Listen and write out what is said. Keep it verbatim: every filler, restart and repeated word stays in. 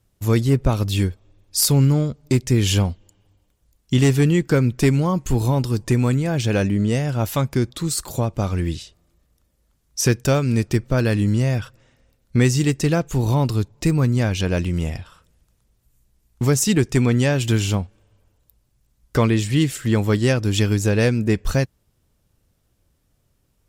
envoyé par Dieu. Son nom était Jean. Il est venu comme témoin pour rendre témoignage à la lumière afin que tous croient par lui. Cet homme n'était pas la lumière, mais il était là pour rendre témoignage à la lumière. Voici le témoignage de Jean. Quand les Juifs lui envoyèrent de Jérusalem des prêtres